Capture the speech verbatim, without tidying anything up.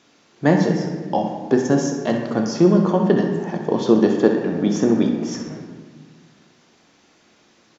Measures of business and consumer confidence have also lifted in recent weeks.